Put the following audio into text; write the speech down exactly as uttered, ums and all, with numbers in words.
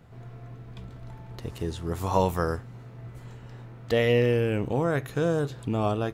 Take his revolver. Damn, or I could. No, I like